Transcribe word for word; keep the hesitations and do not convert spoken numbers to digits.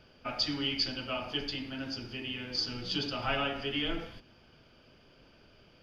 about two weeks and about fifteen minutes of video. So it's just a highlight video.